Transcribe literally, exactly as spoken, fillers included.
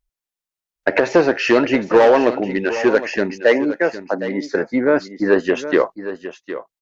Aquestes accions inclouen la combinació d'accions tècniques, administratives i de gestió.